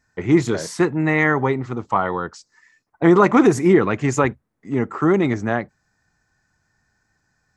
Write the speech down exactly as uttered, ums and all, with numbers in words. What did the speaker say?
He's just okay. sitting there waiting for the fireworks. I mean, like with his ear, like he's like, you know, crooning his neck.